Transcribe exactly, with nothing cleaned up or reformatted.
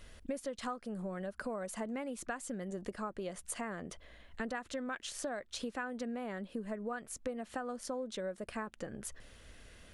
Mister Tulkinghorn, of course, had many specimens of the copyist's hand, and after much search he found a man who had once been a fellow soldier of the captain's.